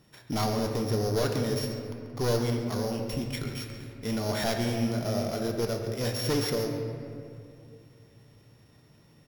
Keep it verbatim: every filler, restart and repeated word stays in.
Now, one of the things that we're working is growing our own teachers, you know, having uh, a little bit of uh, say-so